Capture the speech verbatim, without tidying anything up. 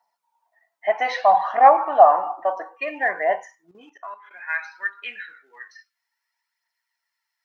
Het is van groot belang dat de kinderwet niet overhaast wordt ingevoerd.